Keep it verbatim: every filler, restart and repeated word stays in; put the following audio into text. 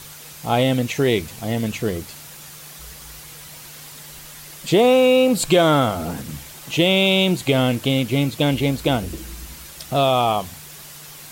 I am intrigued. I am intrigued. James Gunn. James Gunn. James Gunn. James Gunn. Uh,